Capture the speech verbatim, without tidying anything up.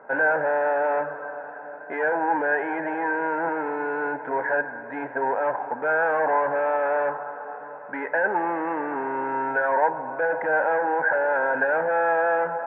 لها يومئذ تحدث أخبارها بأن ربك أوحى لها